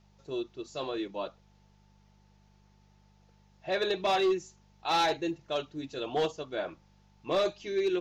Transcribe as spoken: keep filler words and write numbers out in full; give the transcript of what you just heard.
to, to some of you, but heavenly bodies are identical to each other, most of them. Mercury,